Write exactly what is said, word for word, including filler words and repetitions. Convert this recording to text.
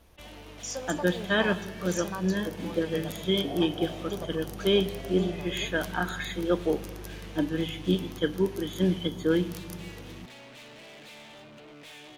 Абарҭ арахәқәа рыҟны дара рзы егьа хәарҭарақәеи иржәыша ахша ыҟоуп. Абыржәгьы иҭабуп рзымҳәаӡои?